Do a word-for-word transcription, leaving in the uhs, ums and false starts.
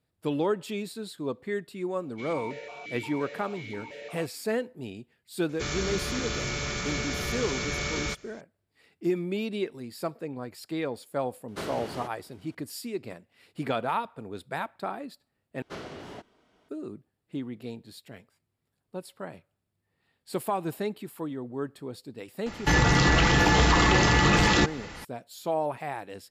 The Lord Jesus, who appeared to you on the road as you were coming here, has sent me so that you may see again and be filled with the Holy Spirit. Immediately, something like scales fell from Saul's eyes, and he could see again. He got up and was baptized, and food, he regained his strength. Let's pray. So, Father, thank you for your word to us today. Thank you for the experience that Saul had as